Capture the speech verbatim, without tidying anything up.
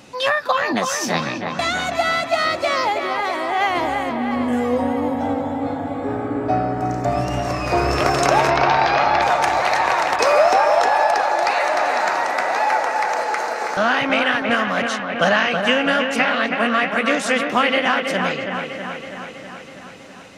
You're going to sing. Da, da, da, da, da. No. I may not know much, but I do know talent when my producers point it out to me.